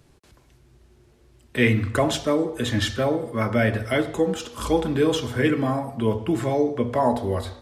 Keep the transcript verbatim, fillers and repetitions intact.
Een kansspel is een spel waarbij de uitkomst grotendeels of helemaal door toeval bepaald wordt.